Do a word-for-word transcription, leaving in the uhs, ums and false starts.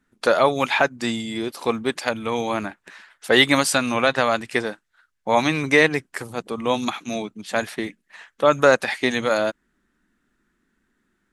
ت- اول حد يدخل بيتها اللي هو انا، فيجي مثلا ولادها بعد كده، هو مين جالك؟ فتقول لهم محمود مش عارف ايه. تقعد بقى تحكي لي بقى